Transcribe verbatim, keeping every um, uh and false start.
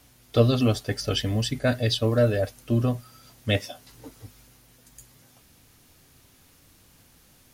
Todos los textos y música es obra de Arturo Meza.